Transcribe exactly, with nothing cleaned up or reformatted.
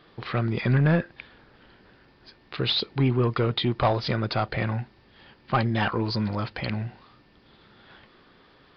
from the internet. First, we will go to policy on the top panel, find N A T rules on the left panel.